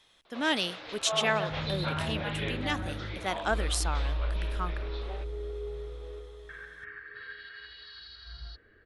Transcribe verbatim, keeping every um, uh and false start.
The money, which Gerald owed to Cambridge, would be nothing if that other sorrow could be conquered.